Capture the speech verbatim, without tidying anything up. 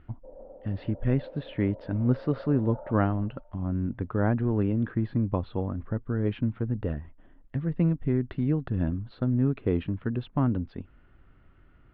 as he paced the streets and listlessly looked round on the gradually increasing bustle and preparation for the day, everything appeared to yield to him some new occasion for despondency.